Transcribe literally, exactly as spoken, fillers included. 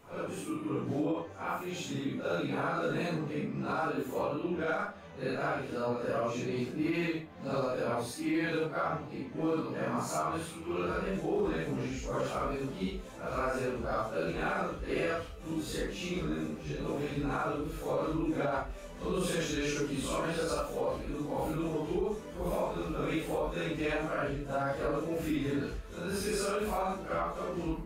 estrutura boa, a ficha dele alinhada, né? Não tem nada de fora do lugar. Detalhe que na lateral direita dele, na lateral esquerda, o carro não tem cor, não tem amassado, a estrutura está até boa, né? Como a gente pode estar vendo aqui, a traseira do carro está alinhada, o teto, tudo certinho, né? Não vem nada de fora do lugar. Então, a gente deixou aqui somente essa foto aqui do cofre do motor, estou faltando também foto da interna para a gente dar aquela conferida. Na descrição ele fala que o carro está